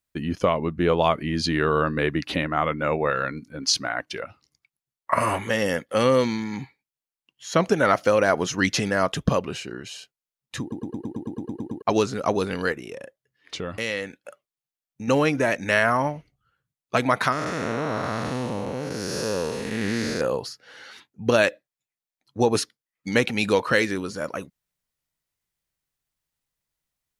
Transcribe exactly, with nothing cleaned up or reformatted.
that you thought would be a lot easier, or maybe came out of nowhere and, and smacked you? Oh man. Um, something that I failed at was reaching out to publishers. To I wasn't, I wasn't ready yet. Sure. And knowing that now, like my con else, but what was making me go crazy was that like